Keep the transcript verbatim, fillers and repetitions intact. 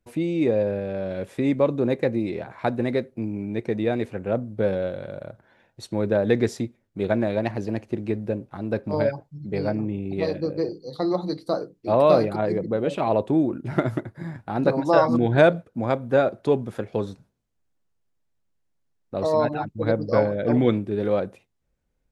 في آه، في برضه نكدي، حد نكد نكدي يعني في الراب، آه، اسمه ايه ده، ليجاسي، بيغني اغاني حزينه كتير جدا. عندك مهاب اه حقيقة. بيغني. ب- ب- يخلي الواحد يكتئب اه يكتئب كده يعني يا جدا. باشا على طول. عندك والله مثلا العظيم. مهاب مهاب ده توب في الحزن. لو اه سمعت عن ممكن جامد مهاب، أوي آه، أوي. الموند دلوقتي.